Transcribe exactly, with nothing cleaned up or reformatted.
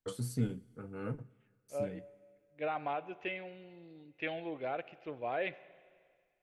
Gosto sim. Aham. Ah, e Sim. Gramado tem um, tem um lugar que tu vai.